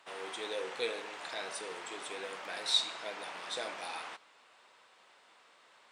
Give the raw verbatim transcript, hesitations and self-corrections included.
我觉得我个人看的时候，我就觉得蛮喜欢的，好像把